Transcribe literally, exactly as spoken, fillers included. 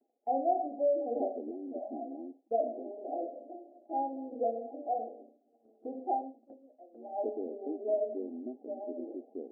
I know people who have been that we like highly young people who come to and like to learn